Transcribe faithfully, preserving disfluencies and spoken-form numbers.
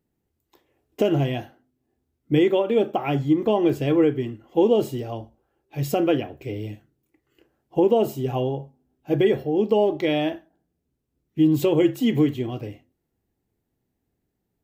真係啊！美國呢個大染缸嘅社會裏邊，好多時候係身不由己嘅，好多時候係俾好多嘅元素去支配住我哋。